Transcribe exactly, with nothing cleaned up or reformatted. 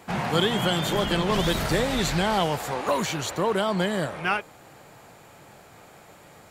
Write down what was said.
The defense looking a little bit dazed now. A ferocious throw down there. Not